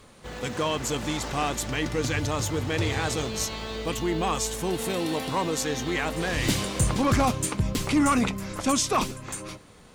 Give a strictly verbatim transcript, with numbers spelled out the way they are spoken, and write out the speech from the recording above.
The gods of these parts may present us with many hazards, but we must fulfill the promises we have made. Oh my god! Keep running! Don't stop!